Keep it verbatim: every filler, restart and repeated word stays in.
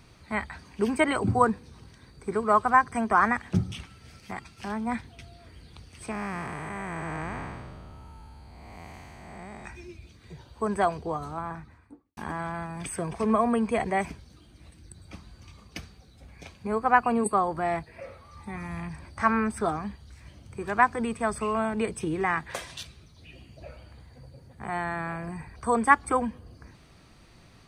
Đấy, đúng chất liệu khuôn thì lúc đó các bác thanh toán ạ. Đấy, đó nhá. Khuôn rồng của à, xưởng khuôn mẫu Minh Thiện đây. Nếu các bác có nhu cầu về à, thăm xưởng thì các bác cứ đi theo số địa chỉ là à, thôn Giáp Trung,